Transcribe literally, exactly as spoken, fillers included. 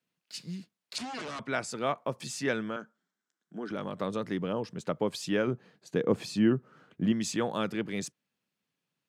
Qui, qui remplacera officiellement? Moi, je l'avais entendu entre les branches, mais c'était pas officiel. C'était officieux. L'émission Entrée principale